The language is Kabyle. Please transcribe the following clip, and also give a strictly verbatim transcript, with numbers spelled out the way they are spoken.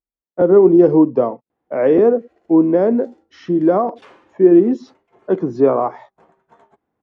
Arraw n Yahuda: Ɛir, Unan, Cila, Firis akked Ziraḥ.